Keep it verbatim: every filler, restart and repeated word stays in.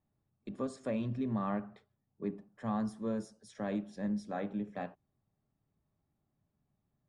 It was faintly marked with transverse stripes and slightly flat.